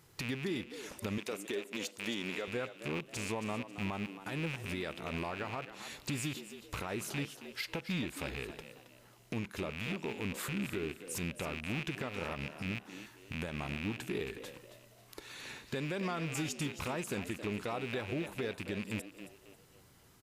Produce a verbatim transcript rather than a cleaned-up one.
W, damit das Geld nicht weniger wert wird, sondern man eine Wertanlage hat, die sich preislich stabil verhält. Und Klaviere und Flügel sind da gute Garanten, wenn man gut wählt. Denn wenn man sich die Preisentwicklung gerade der hochwertigen